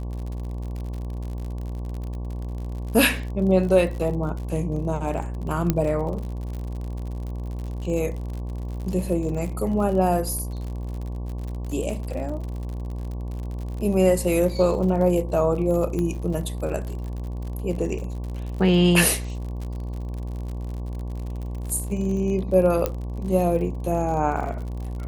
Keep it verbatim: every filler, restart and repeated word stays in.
Cambiando de tema, tengo una gran hambre hoy, que desayuné como a las diez creo, y mi desayuno fue una galleta Oreo y una chocolatina. siete días. Uy. Sí, pero ya ahorita